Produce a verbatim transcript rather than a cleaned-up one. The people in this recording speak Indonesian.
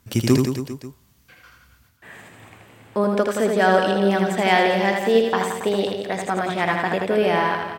gitu. Untuk sejauh ini yang saya lihat sih pasti respon masyarakat itu ya